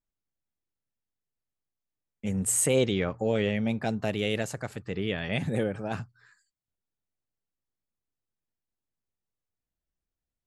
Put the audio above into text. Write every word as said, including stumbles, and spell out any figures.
En serio, oye, a mí me encantaría ir a esa cafetería, ¿eh? De verdad.